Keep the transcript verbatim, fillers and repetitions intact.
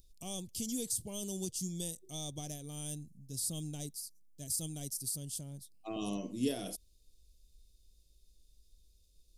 Um, can you expound on what you meant uh, by that line? The some nights that some nights the sun shines. Um, yeah.